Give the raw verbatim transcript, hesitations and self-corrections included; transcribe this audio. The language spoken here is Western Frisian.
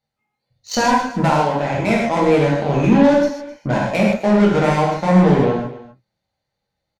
Sa bouwe wy net allinnich oan hjoed, mar ek oan de wrâld fan Noar.